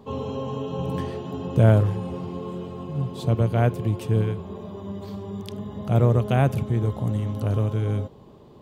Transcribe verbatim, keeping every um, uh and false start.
در شب قدری که قرار قدر پیدا کنیم، قرار